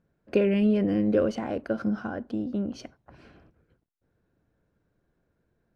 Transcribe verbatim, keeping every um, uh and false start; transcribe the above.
给人也能留下一个很好的第一印象。